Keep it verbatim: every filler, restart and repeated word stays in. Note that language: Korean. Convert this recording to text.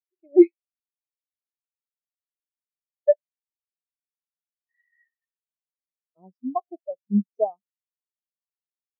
아, 신박했다, 진짜.